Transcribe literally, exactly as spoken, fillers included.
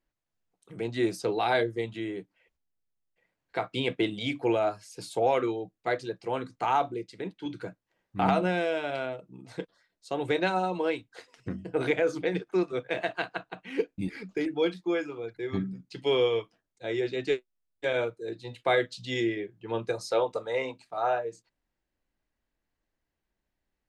Vende celular, vende capinha, película, acessório, parte eletrônica, tablet, vende tudo, cara. Hum. Tá na... Só não vende a mãe. Hum. O resto vende tudo. Tem um monte de coisa, mano. Tem, hum. Tipo, aí a gente, a gente parte de, de manutenção também, que faz.